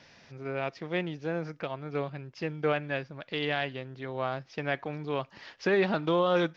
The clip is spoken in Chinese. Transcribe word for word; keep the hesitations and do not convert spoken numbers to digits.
是啊，除非你真的是搞那种很尖端的什么 A I 研究啊，现在工作，所以很多